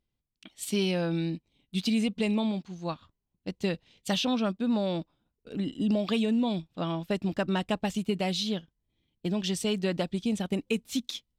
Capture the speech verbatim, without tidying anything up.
c'est euh, d'utiliser pleinement mon pouvoir. En fait, euh, ça change un peu mon, mon rayonnement, enfin, en fait, mon, ma capacité d'agir. Et donc, j'essaye de, d'appliquer une certaine éthique